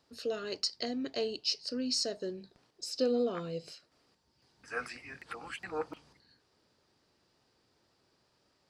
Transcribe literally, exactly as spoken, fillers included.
Flight M H thirty-seven, still alive.